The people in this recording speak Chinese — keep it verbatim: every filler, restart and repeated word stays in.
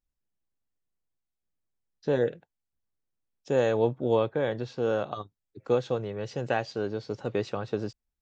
对。对，我我个人就是，呃，歌手里面现在是就是特别喜欢薛之